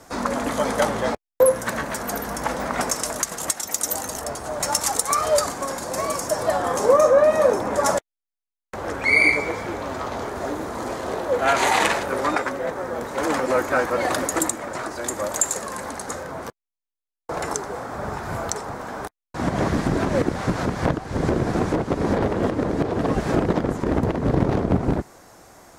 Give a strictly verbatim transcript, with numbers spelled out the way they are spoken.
Okay, but it's anyway.